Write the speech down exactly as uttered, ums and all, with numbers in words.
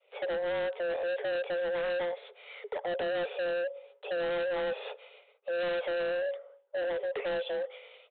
to the world and the influences around us, but we'll be listening to your voice. In Nazarene, we love and praise you.